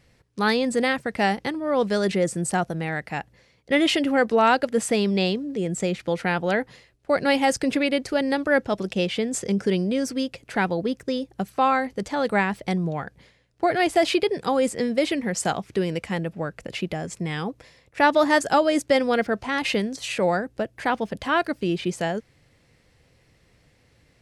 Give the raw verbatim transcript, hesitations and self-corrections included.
lions in Africa, and rural villages in South America. In addition to her blog of the same name, The Insatiable Traveler, Portnoy has contributed to a number of publications, including Newsweek, Travel Weekly, Afar, The Telegraph, and more. Portnoy says she didn't always envision herself doing the kind of work that she does now. Travel has always been one of her passions, sure, but travel photography, she says,